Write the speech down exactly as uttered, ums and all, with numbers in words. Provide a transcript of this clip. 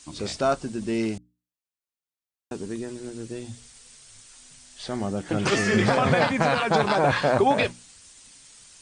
Okay. So started the day at the beginning of the day. Some other country. Comunque